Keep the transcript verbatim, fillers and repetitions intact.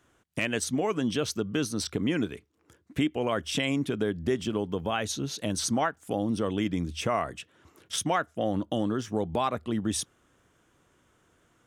And it's more than just the business community. People are chained to their digital devices, and smartphones are leading the charge. Smartphone owners robotically respond